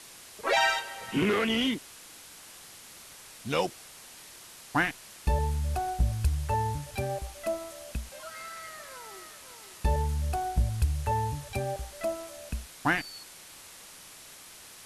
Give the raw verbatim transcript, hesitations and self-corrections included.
NANI? Nope.